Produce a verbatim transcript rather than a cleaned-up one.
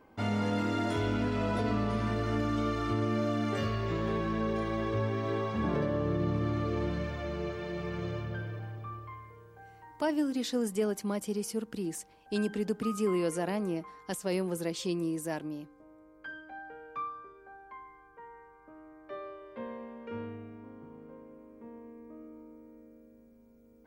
Павел решил сделать матери сюрприз и не предупредил ее заранее о своем возвращении из армии.